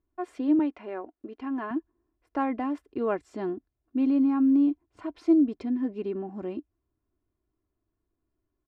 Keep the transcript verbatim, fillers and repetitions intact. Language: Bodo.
से मायथाइयाव बिथाङा स्टारडास्ट एवार्ड्सजों मिलेनियामनि साबसिन बिथोन होगिरि महरै